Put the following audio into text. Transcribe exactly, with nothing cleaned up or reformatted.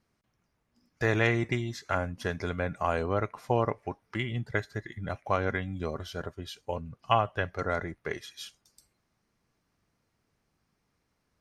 The ladies and gentlemen I work for would be interested in acquiring your service on a temporary basis.